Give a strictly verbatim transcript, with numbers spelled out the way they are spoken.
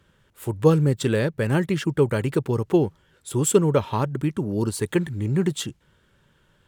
Football மேட்ச்ல penalty shootout அடிக்கப் போறப்போ சூசனோட heart beat ஒரு செகன்ட் நின்னுடுச்சு.